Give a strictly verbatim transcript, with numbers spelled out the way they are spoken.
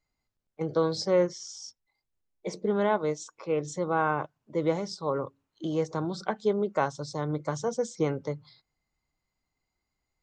Entonces, es primera vez que él se va de viaje solo y estamos aquí en mi casa. O sea, mi casa se siente